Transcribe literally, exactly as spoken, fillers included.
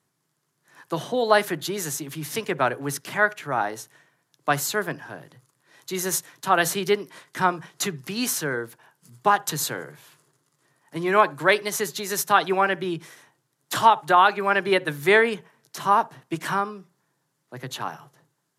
The whole life of Jesus, if you think about it, was characterized by servanthood. Jesus taught us he didn't come to be served, but to serve. And you know what greatness is? Jesus taught you want to be top dog, you want to be at the very top, become like a child.